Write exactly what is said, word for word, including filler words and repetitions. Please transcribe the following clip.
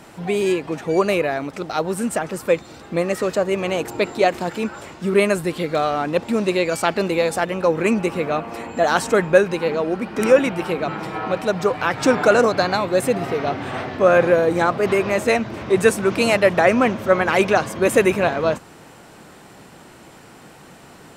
भी कुछ हो नहीं रहा है, मतलब आई वाज़न्ट सैटिस्फाइड। मैंने सोचा था, मैंने एक्सपेक्ट किया था कि यूरेनस दिखेगा, नेपट्यून दिखेगा, सैटर्न दिखेगा, सैटर्न का रिंग दिखेगा, दैट एस्ट्रॉइड बेल्ट दिखेगा, वो भी क्लियरली दिखेगा, मतलब जो एक्चुअल कलर होता है ना वैसे दिखेगा। पर यहाँ पे देखने से it's just looking at a diamond from N I glass, वैसे दिख रहा है बस।